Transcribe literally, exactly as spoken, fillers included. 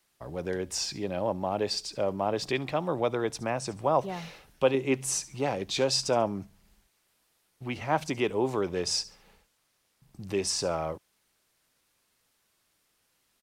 or whether it's, you know, a modest, uh, modest income, or whether it's massive wealth. Yeah. But it, it's, yeah, it just, um, we have to get over this, this, uh,